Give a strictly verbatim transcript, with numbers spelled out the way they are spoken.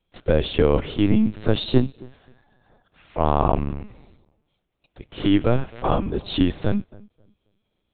special healing session from the Kiva, from the Chi Sun.